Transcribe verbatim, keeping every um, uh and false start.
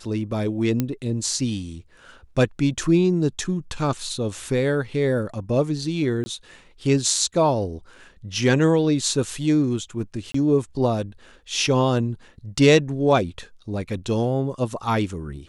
swiftly by wind and sea, but between the two tufts of fair hair above his ears, his skull, generally suffused with the hue of blood, shone dead white like a dome of ivory.